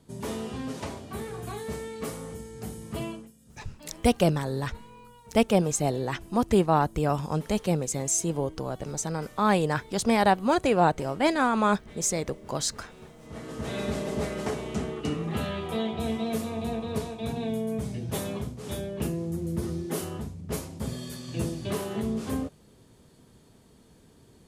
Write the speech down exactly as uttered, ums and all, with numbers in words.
Tekemällä, tekemisellä. Motivaatio on tekemisen sivutuote. Mä sanon aina, jos me jäädään motivaatio venaamaan, niin se ei tule koskaan.